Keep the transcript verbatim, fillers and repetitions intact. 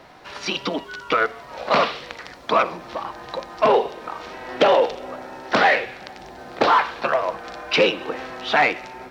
Si tutte per un pacco. Uno, due, tre, quattro, cinque, sei.